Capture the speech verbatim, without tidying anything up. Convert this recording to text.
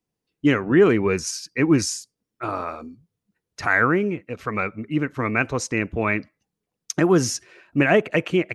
you know, really was, it was um, tiring from a, even from a mental standpoint. It was, I mean, I, I can't, I